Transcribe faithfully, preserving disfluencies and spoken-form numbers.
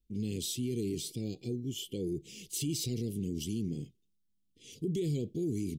Dnes Sýrii stala Augustou, císařovnou Říma. Uběhlo pouhých